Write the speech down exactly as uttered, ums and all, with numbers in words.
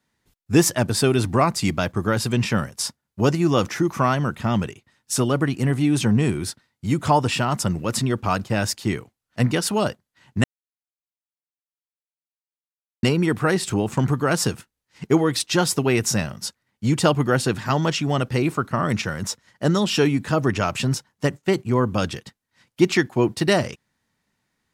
This episode is brought to you by Progressive Insurance. Whether you love true crime or comedy, celebrity interviews or news, you call the shots on what's in your podcast queue. And guess what? Now, name your price tool from Progressive. It works just the way it sounds. You tell Progressive how much you want to pay for car insurance, and they'll show you coverage options that fit your budget. Get your quote today